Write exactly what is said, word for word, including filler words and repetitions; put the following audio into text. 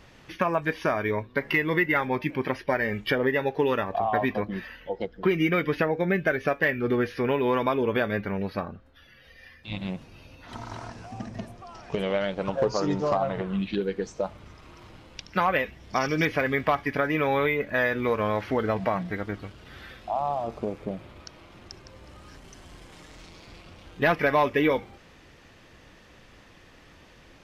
sta l'avversario, perché lo vediamo tipo trasparente, cioè lo vediamo colorato, ah, capito? Ho capito, ho capito. Quindi noi possiamo commentare sapendo dove sono loro, ma loro ovviamente non lo sanno. Mm-hmm. Quindi ovviamente non eh, puoi fare l'infame che mi dici dove che sta. No vabbè, ma noi saremo in party tra di noi e loro fuori dal party, capito? Ah, ok, ok. Le altre volte io